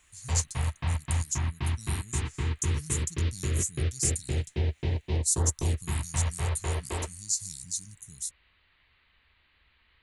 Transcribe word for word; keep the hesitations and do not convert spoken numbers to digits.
Such property is now come into his hands in the course